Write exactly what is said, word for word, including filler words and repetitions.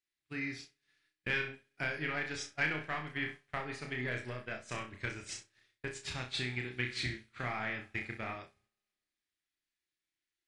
please. And uh, you know, I just I know probably probably some of you guys love that song because it's it's touching and it makes you cry and think about